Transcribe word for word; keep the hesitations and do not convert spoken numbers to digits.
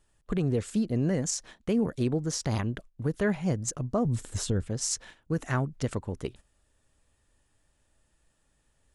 Putting their feet in this, they were able to stand with their heads above the surface without difficulty.